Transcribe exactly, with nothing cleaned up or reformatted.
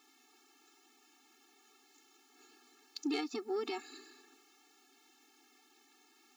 Дядя Боря.